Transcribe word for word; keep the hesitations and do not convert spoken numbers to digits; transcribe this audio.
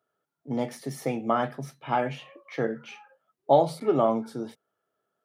next to Saint Michael's Parish Church, also belonged to the